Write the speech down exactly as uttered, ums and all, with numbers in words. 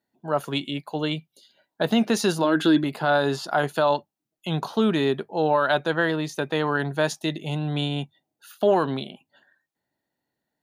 roughly equally. I think this is largely because I felt included, or at the very least that they were invested in me for me.